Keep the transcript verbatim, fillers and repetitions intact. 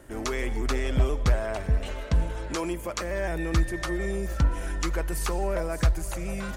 The way you did look bad. No need for air, no need to breathe. You got the soil, I got the seed.